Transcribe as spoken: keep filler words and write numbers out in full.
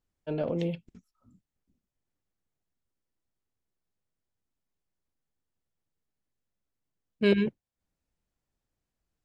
an der Uni. Hm.